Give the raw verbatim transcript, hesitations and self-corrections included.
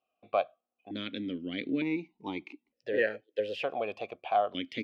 but not in the right way. Like there, yeah. there's a certain way to take a power, like take